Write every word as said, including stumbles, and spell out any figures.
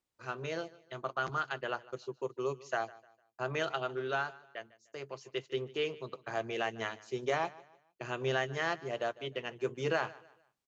hamil, yang pertama adalah bersyukur dulu bisa hamil, alhamdulillah, dan stay positive thinking untuk kehamilannya, sehingga kehamilannya dihadapi dengan gembira,